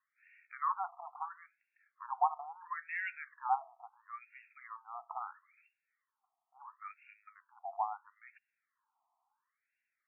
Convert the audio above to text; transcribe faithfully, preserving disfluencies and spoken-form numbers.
And other concluded, I don't want to go anywhere near this guy because he goes easily on our cars. He was just an incredible man to me.